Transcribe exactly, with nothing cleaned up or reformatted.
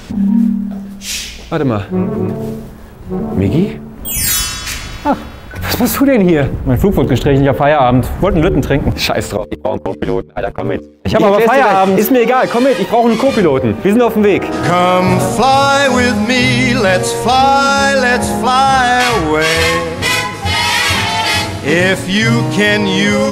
Warte mal. Miggi? Ach, was machst du denn hier? Mein Flug wurde gestrichen, ich hab Feierabend. Wollte einen Lütten trinken. Scheiß drauf, ich brauche einen Co-Piloten. Alter, komm mit. Ich hab aber Feierabend. Ist mir egal, komm mit, ich brauche einen Co-Piloten. Wir sind auf dem Weg. Come fly with me, let's fly, let's fly away. If you can, you